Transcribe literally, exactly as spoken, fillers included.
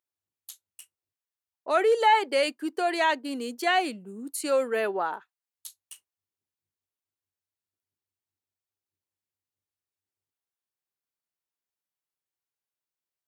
Orílẹ̀-èdè Equatorial Guinea jẹ́ ìlú tí ó rẹwà.